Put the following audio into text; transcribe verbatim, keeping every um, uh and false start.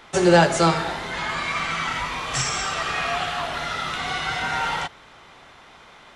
Listen to that song.